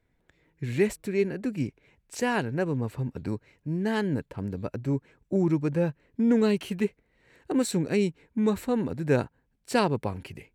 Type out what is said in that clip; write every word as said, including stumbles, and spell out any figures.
ꯔꯦꯁꯇꯨꯔꯦꯟꯠ ꯑꯗꯨꯒꯤ ꯆꯥꯅꯅꯕ ꯃꯐꯝ ꯑꯗꯨ ꯅꯥꯟꯅ ꯊꯝꯗꯕ ꯑꯗꯨ ꯎꯔꯨꯕꯗ ꯅꯨꯡꯉꯥꯏꯈꯤꯗꯦ ꯑꯃꯁꯨꯡ ꯑꯩ ꯃꯐꯝ ꯑꯗꯨꯗ ꯆꯥꯕ ꯄꯥꯝꯈꯤꯗꯦ꯫